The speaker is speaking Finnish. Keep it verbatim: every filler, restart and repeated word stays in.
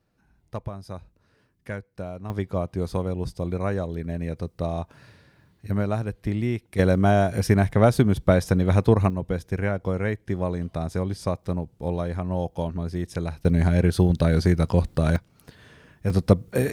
tapansa käyttää navigaatiosovellusta oli rajallinen ja, tota, ja me lähdettiin liikkeelle. Mä siinä ehkä väsymyspäissäni vähän turhan nopeasti reagoin reittivalintaan. Se olisi saattanut olla ihan ok, mä olisin itse lähtenyt ihan eri suuntaan jo siitä kohtaa. Ja, ja tota,